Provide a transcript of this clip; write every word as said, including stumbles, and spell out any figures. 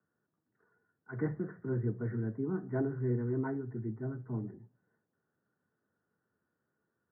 Aquesta expressió pejorativa ja no és gairebé mai utilitzada actualment.